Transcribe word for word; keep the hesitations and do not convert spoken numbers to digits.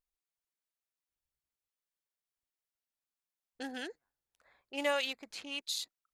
Mhm. You know, you could teach